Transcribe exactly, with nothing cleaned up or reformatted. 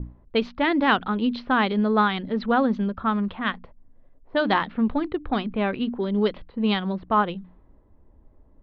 They stand out on each side in the lion as well as in the common cat, so that from point to point they are equal in width to the animal's body.